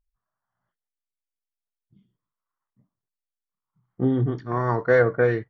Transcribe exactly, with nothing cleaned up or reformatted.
Ujú. Ah, ok, ok.